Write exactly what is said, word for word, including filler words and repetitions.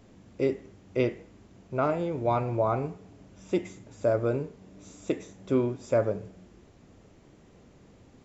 eight eight nine one one six seven six two seven